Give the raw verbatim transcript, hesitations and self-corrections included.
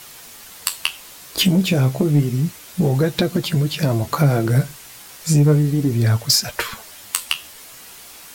Kimu kyakubiri bw'ogattako kimu kya mukaaga ziba bibiri byakusatu.